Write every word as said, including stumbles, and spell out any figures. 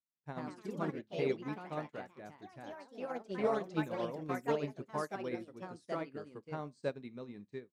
pounds two hundred K a week contract after tax. Fiorentino are only willing to part ways with the striker for pounds seventy million too.